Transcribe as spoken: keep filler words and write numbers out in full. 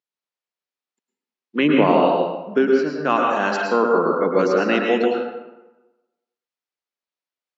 Meanwhile, Boutsen got past Berger but was unable to